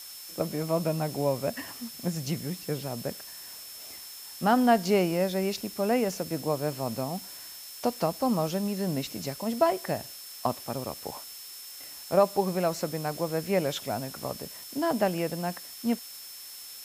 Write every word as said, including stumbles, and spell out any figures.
sobie wodę na głowę. Zdziwił się Żabek. Mam nadzieję, że jeśli poleję sobie głowę wodą, to to pomoże mi wymyślić jakąś bajkę, odparł Ropuch. Ropuch wylał sobie na głowę wiele szklanek wody. Nadal jednak nie